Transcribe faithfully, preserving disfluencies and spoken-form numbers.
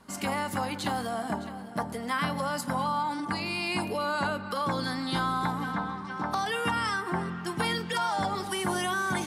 Scared for each other, but the night was warm. We were bold and young. All around, the wind blows. We would only